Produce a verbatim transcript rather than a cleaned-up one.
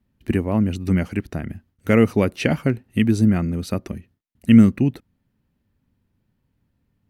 перевал между двумя хребтами, горой Хлад-Чахаль и безымянной высотой. Именно тут